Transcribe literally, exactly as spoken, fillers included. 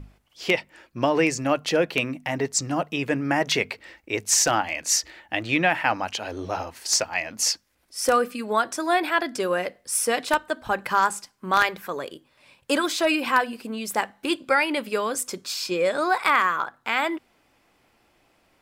Yeah, Molly's not joking, and it's not even magic. It's science. And you know how much I love science. So if you want to learn how to do it, search up the podcast Mindfully. It'll show you how you can use that big brain of yours to chill out and